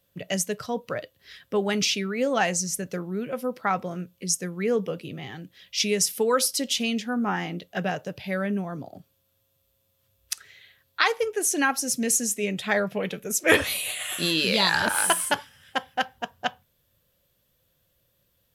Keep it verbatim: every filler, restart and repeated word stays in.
as the culprit. But when she realizes that the root of her problem is the real boogeyman, she is forced to change her mind about the paranormal. I think the synopsis misses the entire point of this movie. Yeah. Yes.